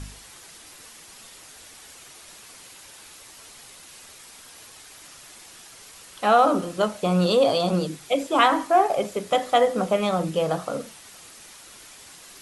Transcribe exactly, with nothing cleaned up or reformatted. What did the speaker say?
اه بالظبط، يعني ايه، يعني تحسي عارفة الستات خدت مكان الرجالة خلاص.